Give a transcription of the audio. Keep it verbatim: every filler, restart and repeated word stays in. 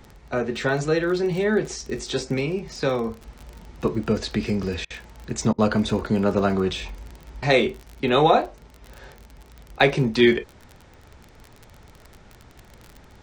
Uh, the translator isn't here, it's it's just me, so... But we both speak English. It's not like I'm talking another language. Hey, you know what? I can do this.